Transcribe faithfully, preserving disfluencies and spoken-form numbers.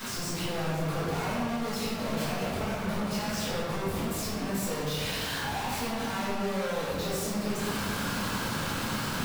I will just simply